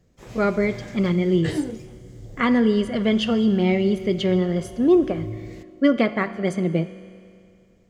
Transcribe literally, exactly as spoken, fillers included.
Robert and Annalise. Annalise eventually marries the journalist Minka. We'll get back to this in a bit.